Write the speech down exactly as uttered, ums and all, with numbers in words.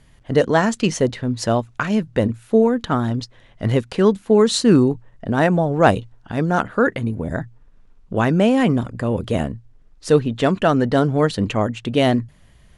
and at last he said to himself, "I have been four times and have killed four Sioux, and I am all right. I am not hurt anywhere. Why may I not go again?" So he jumped on the dun horse and charged again.